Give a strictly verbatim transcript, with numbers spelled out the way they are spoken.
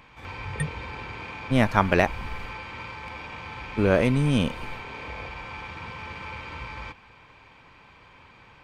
เนี่ยทำไปแล้วเหลือไอ้นี่